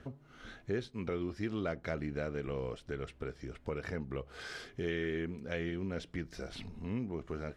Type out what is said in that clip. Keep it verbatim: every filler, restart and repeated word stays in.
es reducir la calidad de los de los precios. Por ejemplo, eh, hay unas pizzas, pues, pues